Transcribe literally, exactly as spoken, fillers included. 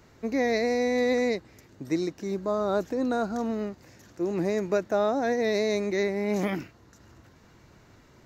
दिल की बात न हम तुम्हें बताएंगे।